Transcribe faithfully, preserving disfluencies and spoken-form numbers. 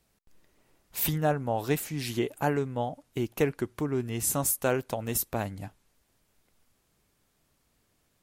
Finalement réfugiés allemands et quelques Polonais s'installent en Espagne.